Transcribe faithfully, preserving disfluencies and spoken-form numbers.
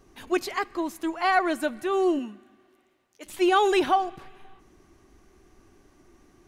which echoes through eras of doom. It's the only hope